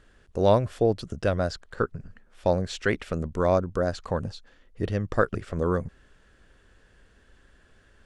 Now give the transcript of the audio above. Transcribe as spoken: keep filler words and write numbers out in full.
The long folds of the damask curtain, falling straight from the broad brass cornice, hid him partly from the room.